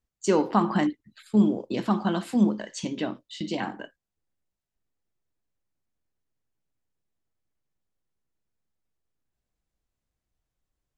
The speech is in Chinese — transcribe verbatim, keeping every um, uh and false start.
就放宽父母，也放宽了父母的签证，是这样的。